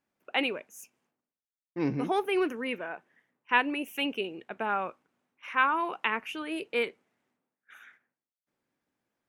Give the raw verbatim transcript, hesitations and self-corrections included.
But anyways, mm-hmm. the whole thing with Reva had me thinking about how actually it